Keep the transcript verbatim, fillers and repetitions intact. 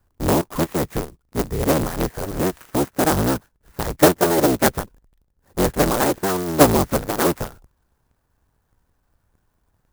म खुसी छु कि धेरै मानिसहरूले स्वस्थ रहन साइकल चलाइरहेका छन्। यसले मलाई साउन्ड महसुस गराउँछ।